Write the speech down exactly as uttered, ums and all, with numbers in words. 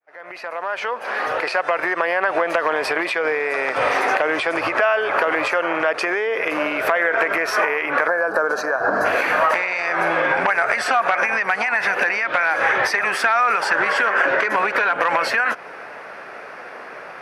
Acá en Villa Ramallo, que ya a partir de mañana cuenta con el servicio de cablevisión digital, cablevisión H D y FiberTech, que es eh, internet de alta velocidad. Eh, bueno, eso a partir de mañana ya estaría para ser usado los servicios que hemos visto en la promoción.